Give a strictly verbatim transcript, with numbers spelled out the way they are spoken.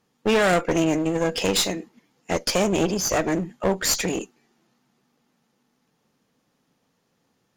We are opening a new location at ten eighty-seven Oak Street.